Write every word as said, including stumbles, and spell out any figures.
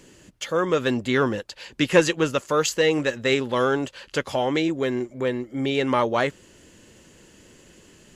term of endearment because it was the first thing that they learned to call me when, when me and my wife